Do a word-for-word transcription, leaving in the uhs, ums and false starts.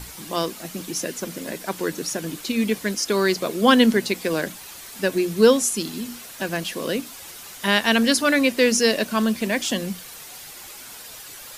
well, I think you said something like upwards of seventy-two different stories, but one in particular that we will see eventually. Uh, and I'm just wondering if there's a, a common connection